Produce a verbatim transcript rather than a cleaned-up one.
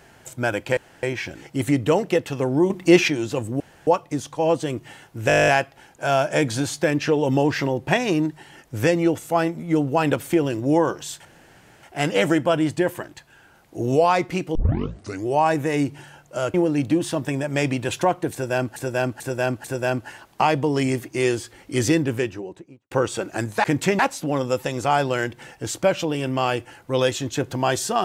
medication. If you don't get to the root issues of what is causing that uh, existential emotional pain, then you'll find you'll wind up feeling worse. And everybody's different. Why people, why they uh, continually do something that may be destructive to them, to them, to them, to them, I believe is is individual to each person. And that continue, that's one of the things I learned, especially in my relationship to my son.